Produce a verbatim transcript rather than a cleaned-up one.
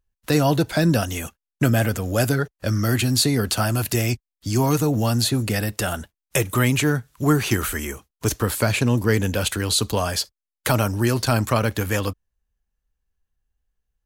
They all depend on you. No matter the weather, emergency, or time of day, you're the ones who get it done. At Grainger, we're here for you with professional-grade industrial supplies. Count on real-time product availability.